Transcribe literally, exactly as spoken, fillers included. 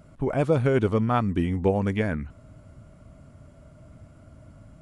Who ever heard of a man being born again?